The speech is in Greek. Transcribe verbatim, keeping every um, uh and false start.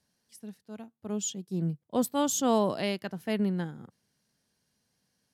και στρέφει τώρα προς εκείνη. Ωστόσο, ε, καταφέρνει να